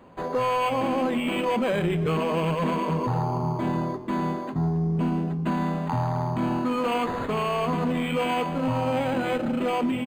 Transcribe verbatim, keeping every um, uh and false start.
Io America, lasciami la terra mia.